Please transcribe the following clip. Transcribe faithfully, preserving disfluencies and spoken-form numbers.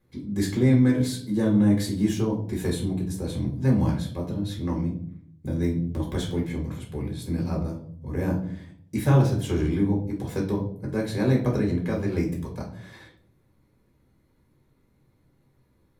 Disclaimers για να εξηγήσω τη θέση μου και τη στάση μου. Δεν μου άρεσε Πάτρα, συγγνώμη. Δηλαδή, έχω πάει σε πολύ πιο όμορφες πόλεις στην Ελλάδα. Ωραία. Η θάλασσα τη σώζει λίγο, υποθέτω. Εντάξει, αλλά η Πάτρα γενικά δεν λέει τίποτα.